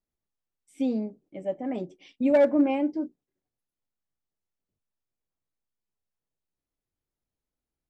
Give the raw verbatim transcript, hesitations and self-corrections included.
Sim, exatamente. E o argumento